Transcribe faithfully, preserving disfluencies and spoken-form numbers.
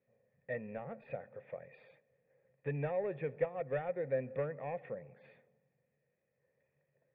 and not sacrifice, the knowledge of God rather than burnt offerings.